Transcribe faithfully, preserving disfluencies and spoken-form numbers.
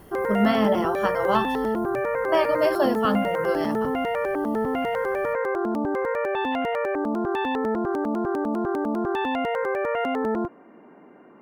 คุณแม่แล้วค่ะ แต่ว่าแม่ก็ไม่เคยฟังหนูเลยอะค่ะ